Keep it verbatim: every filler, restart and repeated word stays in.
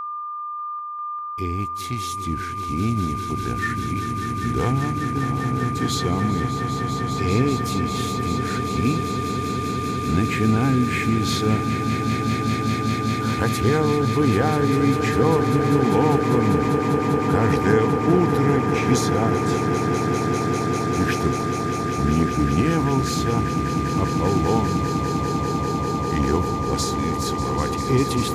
Эти стишки не подошли. Да, эти самые. Эти стишки, начинающиеся «Хотел бы я ей черный локон каждое утро чесать, и чтоб не гневался Аполлон ее в басы целовать». Эти